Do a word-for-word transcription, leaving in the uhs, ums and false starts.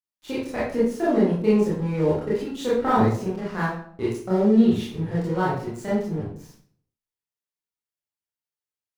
She expected so many things of New York that each surprise seemed to have its own niche in her delighted sentiments.